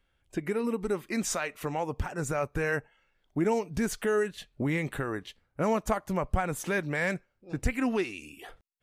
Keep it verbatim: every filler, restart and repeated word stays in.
to get a little bit of insight from all the partners out there. We don't discourage, we encourage. And I want to talk to my partner Sled Man to take it away.